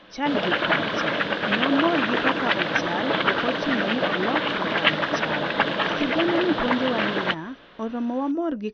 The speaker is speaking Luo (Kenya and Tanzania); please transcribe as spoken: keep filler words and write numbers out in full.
Chandruok machielo, nomor gi kaka ochal ok ochuno ni olok kaka nochal. Sigana ni puonjowa niya, oromo wamor gi